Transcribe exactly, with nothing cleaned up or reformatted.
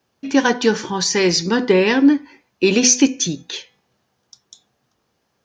La littérature française moderne et l'esthétique.